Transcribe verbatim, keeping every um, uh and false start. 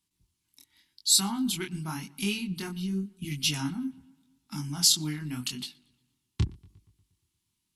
Songs written by A W Urjana, unless where noted.